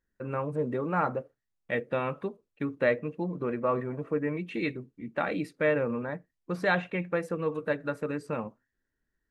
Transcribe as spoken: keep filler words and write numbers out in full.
não vendeu nada. É tanto que o técnico Dorival Júnior foi demitido e tá aí esperando, né? Você acha que é que vai ser o novo técnico da seleção?